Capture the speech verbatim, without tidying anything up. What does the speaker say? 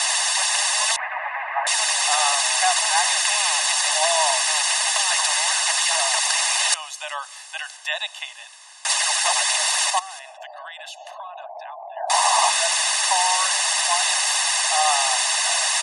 That are that are dedicated to helping find the greatest product out there. Whether that's car, appliance, uh,